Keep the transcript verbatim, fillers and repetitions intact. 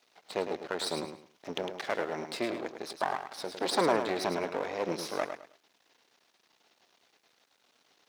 to the person and don't cut her in two with this box. So first I'm going to do is I'm going to go ahead and select